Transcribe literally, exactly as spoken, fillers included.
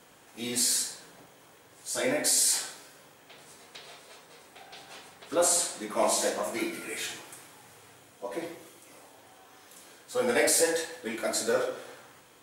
is sin x plus the constant of the integration. Okay. So in the next set we'll consider